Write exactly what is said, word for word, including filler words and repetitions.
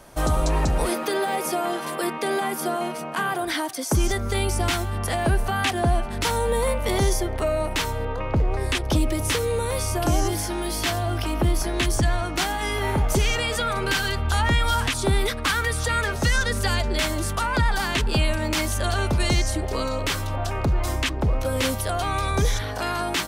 With the lights off, with the lights off, I don't have to see the things I'm terrified of. I'm invisible. Keep it to myself. Keep it to myself. Keep it to myself. But T V's on, but I ain't watching. I'm just trying to feel the silence while I lie here, and it's a ritual, but it don't.